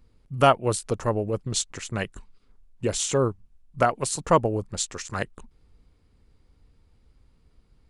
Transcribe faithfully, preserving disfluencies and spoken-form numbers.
That was the trouble with Mister Snake. Yes, sir, that was the trouble with Mister Snake.